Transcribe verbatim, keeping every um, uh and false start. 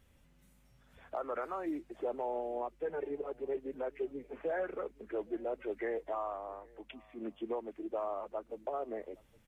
Allora, noi siamo appena arrivati nel villaggio di Serra, che è un villaggio che è a pochissimi chilometri da, da Kobane, e